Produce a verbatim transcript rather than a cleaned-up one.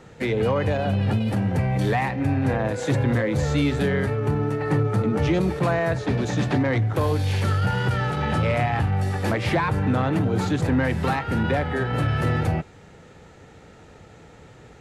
Aorta, in Latin, uh, Sister Mary Caesar. In gym class, it was Sister Mary Coach. Yeah, my shop nun was Sister Mary Black and Decker.